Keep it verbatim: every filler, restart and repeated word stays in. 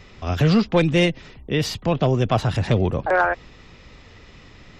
Jesús Puente es portavoz de Pasaje Seguro.